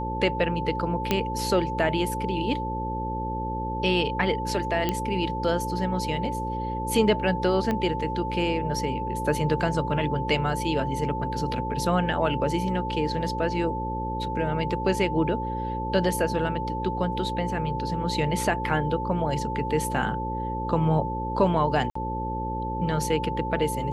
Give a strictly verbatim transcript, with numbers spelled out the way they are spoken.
te permite como que soltar y escribir, eh, al, soltar al escribir todas tus emociones, sin de pronto sentirte tú que, no sé, estás siendo cansón con algún tema, si vas y se lo cuentas a otra persona o algo así, sino que es un espacio supremamente pues seguro, donde estás solamente tú con tus pensamientos, emociones, sacando como eso que te está como, como ahogando. No sé qué te parece en